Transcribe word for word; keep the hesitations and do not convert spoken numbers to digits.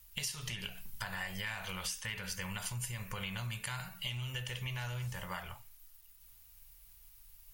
Es útil para hallar los ceros de una función polinómica en un determinado intervalo.